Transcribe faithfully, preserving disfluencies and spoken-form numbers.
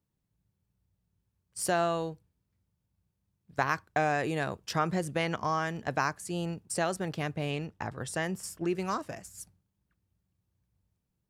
So, vac, uh, you know, Trump has been on a vaccine salesman campaign ever since leaving office.